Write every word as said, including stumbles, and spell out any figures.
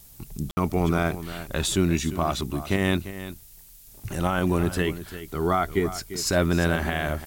Jump on that as soon as you possibly can. And I am going to take the Rockets seven and a half